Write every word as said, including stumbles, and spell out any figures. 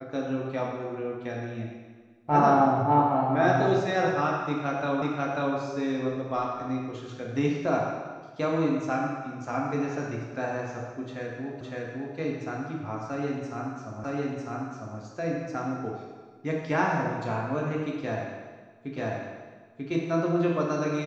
कर रहे हो, क्या बोल रहे हो, क्या नहीं है, है ना। हाँ हाँ हाँ हाँ मैं तो हाँ। उसे यार हाथ दिखाता दिखाता उससे मतलब बात करने की कोशिश कर देखता कि क्या वो इंसान इंसान के जैसा दिखता है, सब कुछ है तो वो क्या इंसान की भाषा या इंसान समझता या इंसान समझता है इंसानों को, या क्या है वो, जानवर है कि क्या है, कि क्या है। क्योंकि इतना तो मुझे पता था कि